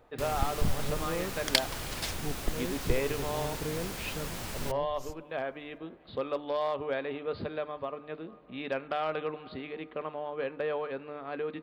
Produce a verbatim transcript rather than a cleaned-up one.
ഇതാളും മോശമായിട്ടല്ല. ഇത് ചേരുമോ? അല്ലാഹുവിന്റെ ഹബീബ് സ്വല്ലല്ലാഹു അലൈഹി വസല്ലമ പറഞ്ഞത് ഈ രണ്ടാളുകളും സ്വീകരിക്കണമോ വേണ്ടയോ എന്ന് ആലോചിച്ചു.